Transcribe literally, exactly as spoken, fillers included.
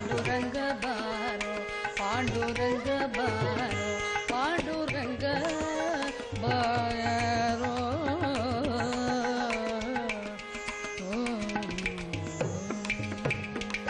पांडुरंग बारो पांडुरंग बारो पांडुरंग बारो